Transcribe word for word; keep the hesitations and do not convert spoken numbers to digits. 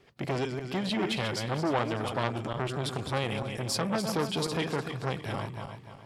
Because it gives you a chance, number one, to respond to the person who's complaining, and sometimes they'll just take their complaint down.